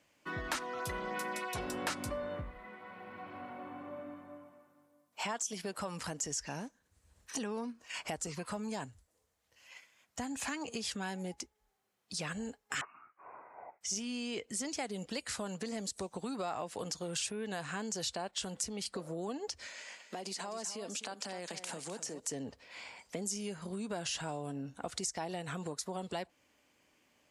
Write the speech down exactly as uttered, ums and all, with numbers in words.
Herzlich willkommen, Franziska. Hallo. Herzlich willkommen, Jan. Dann fange ich mal mit Jan an. Sie sind ja den Blick von Wilhelmsburg rüber auf unsere schöne Hansestadt schon ziemlich gewohnt, weil die Towers hier im Stadtteil recht verwurzelt sind. Wenn Sie rüberschauen auf die Skyline Hamburgs, woran bleibt?